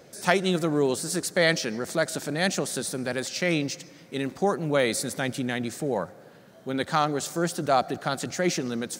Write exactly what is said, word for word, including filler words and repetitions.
Tightening of the rules, this expansion reflects a financial system that has changed in important ways since nineteen ninety-four, when the Congress first adopted concentration limits